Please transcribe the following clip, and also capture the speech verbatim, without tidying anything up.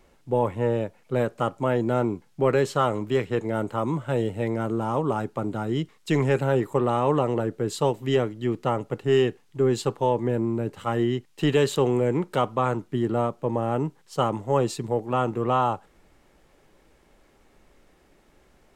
บ่อแห่และตัดไม้นั้นบ่ได้สร้างเวียกเฮ็ดงานทำให้แรงงานลาวหลายปานใดจึงเฮ็ดให้คนลาวหลั่งไหลไปซอกเวียกอยู่ต่างประเทศโดยเฉพาะแม่นในไทยที่ได้ส่งเงินกลับบ้านปีละประมาณสามร้อยสิบหกล้านดอลลาร์